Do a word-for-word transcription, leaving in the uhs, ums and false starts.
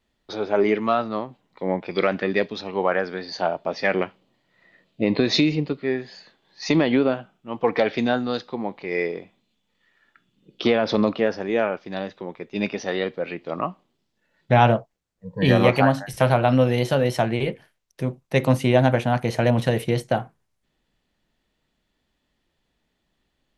O sea, salir más, ¿no? Como que durante el día pues salgo varias veces a pasearla. Entonces sí, siento que es, sí me ayuda, ¿no? Porque al final no es como que quieras o no quieras salir, al final es como que tiene que salir el perrito, ¿no? Claro. Entonces ya Y lo ya que hemos, saca. estás hablando de eso, de salir, ¿tú te consideras una persona que sale mucho de fiesta?